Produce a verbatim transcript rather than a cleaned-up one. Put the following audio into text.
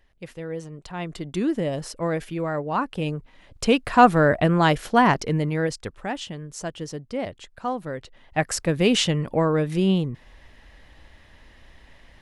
If there isn't time to do this, or if you are walking, take cover and lie flat in the nearest depression, such as a ditch, culvert, excavation, or ravine.